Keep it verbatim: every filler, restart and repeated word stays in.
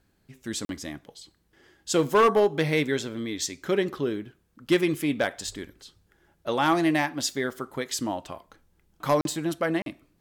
through some examples. So verbal behaviors of immediacy could include giving feedback to students, allowing an atmosphere for quick small talk, calling students by name,